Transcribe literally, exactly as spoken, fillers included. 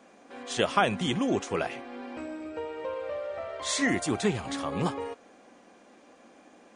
使旱地露出来。事就这样成了。